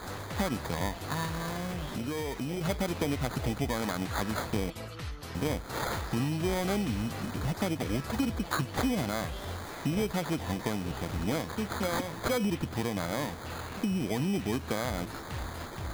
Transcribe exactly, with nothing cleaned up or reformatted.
해탈이죠. 아. 이게, 이 해탈이 때문에 다시 공포감을 많이 가지시게 되는데, 문제는 이 해탈이가 어떻게 이렇게 급히하나, 이게 사실 관건이거든요. 그렇죠. 갑자기 이렇게 돌아나요. 이 원인이 뭘까?